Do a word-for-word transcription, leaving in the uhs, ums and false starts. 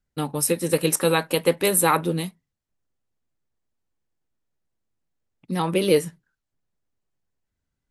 Não, com certeza. Aqueles casacos que é até pesado, né? Não, beleza.